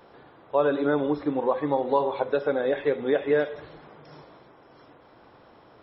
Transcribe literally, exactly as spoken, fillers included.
قال الإمام مسلم رحمه الله: حدثنا يحيى بن يحيى